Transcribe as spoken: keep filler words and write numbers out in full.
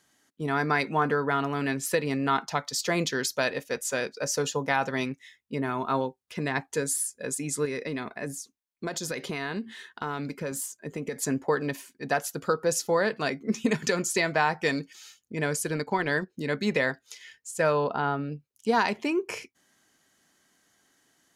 you know, I might wander around alone in a city and not talk to strangers, but if it's a, a social gathering, you know, I will connect as, as easily, you know, as much as I can, um, because I think it's important if that's the purpose for it. Like, you know, don't stand back and, you know, sit in the corner, you know, be there. So, um, yeah, I think